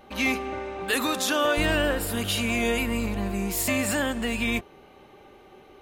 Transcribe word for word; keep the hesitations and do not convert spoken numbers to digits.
بگو جای اسم کیه می نویسی زندگی